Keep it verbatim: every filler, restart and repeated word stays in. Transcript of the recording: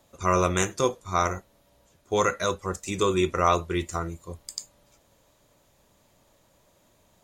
Parlamento par, por el Partido Liberal Británico.